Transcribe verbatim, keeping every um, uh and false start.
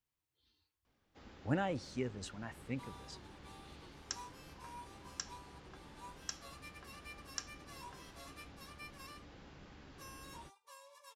When I hear this, when I think of this,